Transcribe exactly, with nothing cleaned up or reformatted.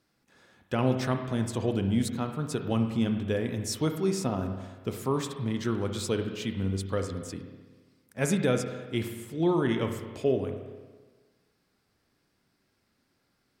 Donald Trump plans to hold a news conference at one p.m. today and swiftly sign the first major legislative achievement of his presidency. As he does, a flurry of polling